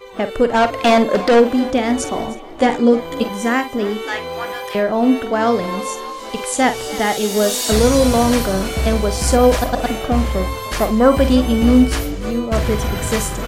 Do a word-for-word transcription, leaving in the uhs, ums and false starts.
had put up an adobe dance hall that looked exactly like one of their own dwellings, except that it was a little longer and was so uncomfortable that nobody in Moon's view of its existence.